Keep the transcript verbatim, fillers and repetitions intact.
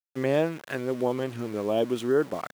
the man and the woman whom the lad was reared by.